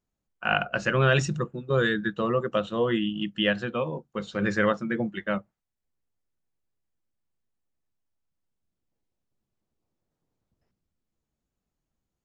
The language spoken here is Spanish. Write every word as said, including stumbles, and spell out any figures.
a- hacer un análisis profundo de, de todo lo que pasó y, y pillarse todo, pues suele ser bastante complicado.